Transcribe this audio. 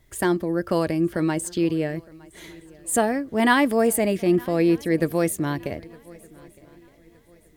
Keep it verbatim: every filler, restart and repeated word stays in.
Sample recording from my studio. So, when I voice anything for you through the Voice Market,